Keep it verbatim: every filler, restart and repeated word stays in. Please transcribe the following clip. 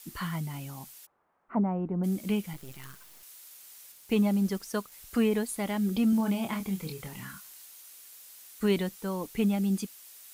바하나요. 하나의 이름은 레갑이라. 베냐민 족속 부에롯 사람 림몬의 아들들이더라. 부에롯도 베냐민 집